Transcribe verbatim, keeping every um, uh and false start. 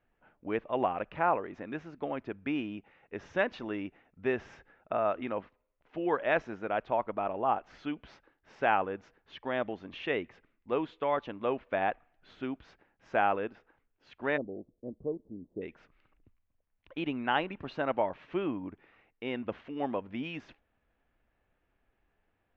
with a lot of calories. And this is going to be essentially this, uh, you know, four S's that I talk about a lot: soups, salads, scrambles, and shakes. Low starch and low fat, soups, salads, scrambles, and protein shakes. Eating ninety percent of our food in the form of these